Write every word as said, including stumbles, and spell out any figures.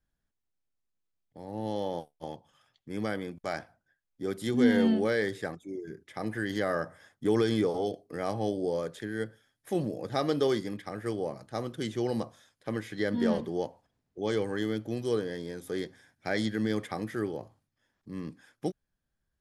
哦哦，明白明白。有机会我嗯也想去尝试一下儿游轮游。然后我其实父母他们都已经尝试过了，他们退休了嘛，他们时间比较嗯多。我有时候因为工作的原因，所以还一直没有尝试过。嗯。